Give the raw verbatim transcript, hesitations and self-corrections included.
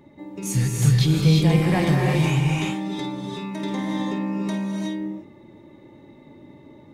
ずっと聞いていたいくらいだね。